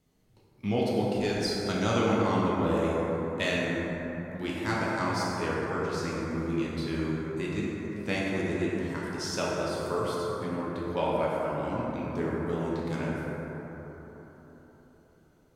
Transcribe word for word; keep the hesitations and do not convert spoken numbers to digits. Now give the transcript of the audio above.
Multiple kids, another one on the way, and we have a house that they're purchasing and moving into. They didn't, thankfully, they didn't have to sell this first in order to qualify for a loan, and they're willing to kind of